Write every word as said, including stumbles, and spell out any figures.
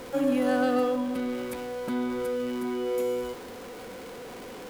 Yo.